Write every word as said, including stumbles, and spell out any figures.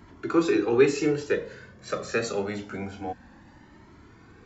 because it always seems that success always brings more.